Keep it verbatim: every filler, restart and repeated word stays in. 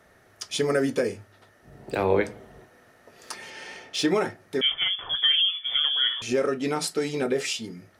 Šimone, vítej. Ahoj. Šimone, ty že rodina stojí nade vším.